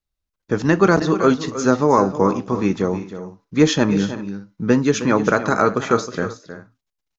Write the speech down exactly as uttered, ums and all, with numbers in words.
Pewnego razu ojciec zawołał go i powiedział: „Wiesz, Emil, będziesz miał brata albo siostrę.